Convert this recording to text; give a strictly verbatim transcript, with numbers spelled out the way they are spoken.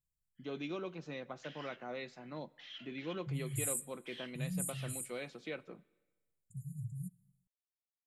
Yo digo lo que se me pasa por la cabeza, no, yo digo lo que yo quiero porque también a veces pasa mucho eso, ¿cierto?